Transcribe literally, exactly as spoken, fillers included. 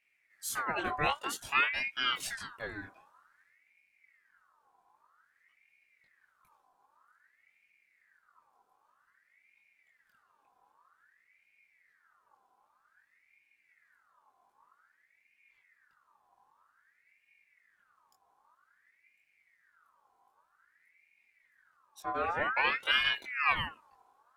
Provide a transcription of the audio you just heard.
So we're gonna bring this tiny ass to bird. So there's a big